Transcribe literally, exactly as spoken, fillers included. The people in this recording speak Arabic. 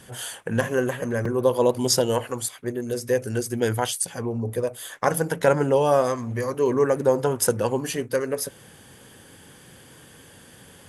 ان احنا اللي احنا بنعمله ده غلط مثلا، لو احنا مصاحبين الناس ديت، الناس دي ما ينفعش تصاحبهم وكده. عارف انت الكلام اللي هو بيقعدوا يقولوا لك ده وانت ما بتصدقهمش، بتعمل نفسك